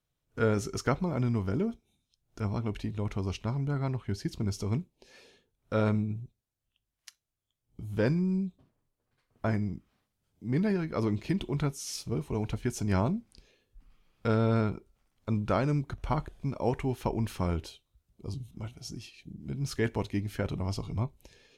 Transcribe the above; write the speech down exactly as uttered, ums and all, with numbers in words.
Äh, es, es gab mal eine Novelle, da war, glaube ich, die Lauthauser-Schnarrenberger noch Justizministerin. Ähm, wenn ein Minderjähriger, also ein Kind unter zwölf oder unter vierzehn Jahren, äh, an deinem geparkten Auto verunfallt, also, was weiß ich, mit einem Skateboard gegenfährt oder was auch immer,